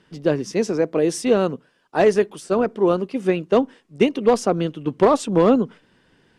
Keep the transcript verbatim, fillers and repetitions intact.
das licenças é para esse ano. A execução é para o ano que vem. Então, dentro do orçamento do próximo ano,